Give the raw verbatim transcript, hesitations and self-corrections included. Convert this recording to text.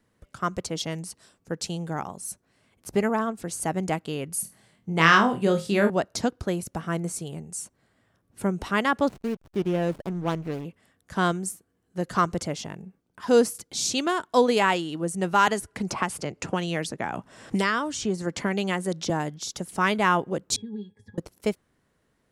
competitions for teen girls. It's been around for seven decades. Now you'll hear what took place behind the scenes. From Pineapple Studios and Wondery comes The Competition. Host Shima Oliai was Nevada's contestant twenty years ago. Now she is returning as a judge to find out what two weeks with fifty